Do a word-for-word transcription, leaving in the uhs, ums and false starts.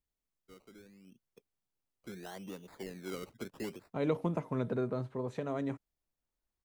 Ahí lo juntas con la teletransportación a baños.